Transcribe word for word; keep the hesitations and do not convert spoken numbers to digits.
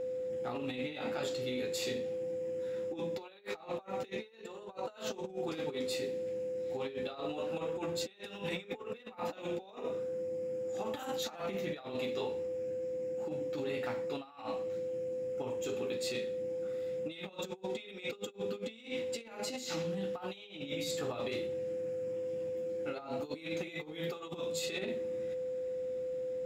কালো মেঘে আকাশ ঢেকে গেছে। উত্তরের খালপাড় থেকে ঝোড়ো বাতাস হু হু করে বইছে। কোলের ডাল মটমট করছে, যেন ভেঙে পড়বে মাথার উপর। হঠাৎ সারা পৃথিবী আলোকিত। খুব দূরে কাট্টনাদ পর্য পড়েছে। নির্ভর যুবকটির মৃত চোখ দুটি যে আছে সামনের পানে নিবিষ্ট ভাবে। রাত গভীর থেকে গভীরতর হচ্ছে।